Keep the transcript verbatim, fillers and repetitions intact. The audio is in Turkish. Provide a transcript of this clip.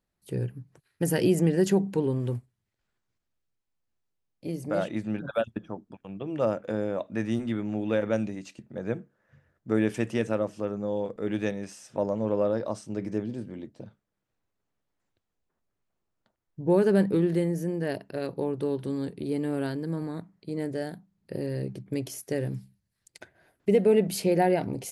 diyorum. Mesela İzmir'de çok bulundum. Ben İzmir. İzmir'de ben de çok bulundum da e, dediğin gibi Muğla'ya ben de hiç gitmedim. Böyle Fethiye taraflarına, o Ölüdeniz falan, oralara aslında gidebiliriz birlikte. Bu arada ben Ölüdeniz'in de e, orada olduğunu yeni öğrendim ama yine de e, gitmek isterim. Bir de böyle bir şeyler yapmak